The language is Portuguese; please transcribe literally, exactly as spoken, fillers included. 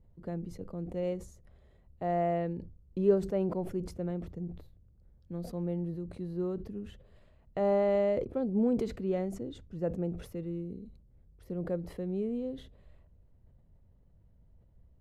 no campo isso acontece. Uh, e eles têm conflitos também, portanto não são menos do que os outros. Uh, e pronto, muitas crianças, exatamente por ser, por ser um campo de famílias.